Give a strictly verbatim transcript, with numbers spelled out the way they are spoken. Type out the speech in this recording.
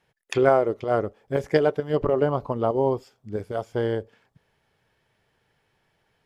Claro, claro. Es que él ha tenido problemas con la voz desde hace...